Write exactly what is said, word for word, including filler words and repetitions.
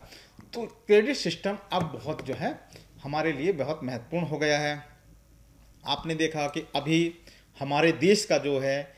तो credit system अब बहुत जो है हमारे लिए बहुत महत्वपूर्ण हो गया है। आपने देखा कि अभी हमारे देश का जो है